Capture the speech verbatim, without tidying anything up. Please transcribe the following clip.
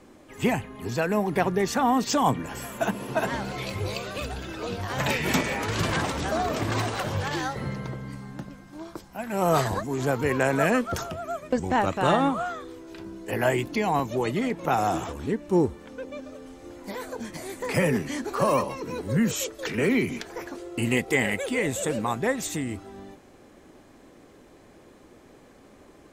Viens, nous allons regarder ça ensemble. Alors, vous avez la lettre? Mon papa? Elle a été envoyée par l'époux. Quel corps musclé! Il était inquiet et se demandait si...